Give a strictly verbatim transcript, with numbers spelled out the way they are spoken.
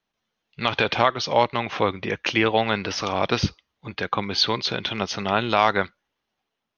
Nach der Tagesordnung folgen die Erklärungen des Rates und der Kommission zur internationalen Lage.